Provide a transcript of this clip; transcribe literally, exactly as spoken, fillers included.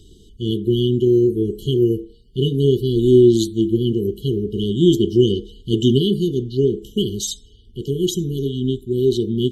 uh, grinder or cutter. I don't know if I'll use the grinder or cutter, but I'll use the drill. I do not have a drill press, but there are some rather unique ways of making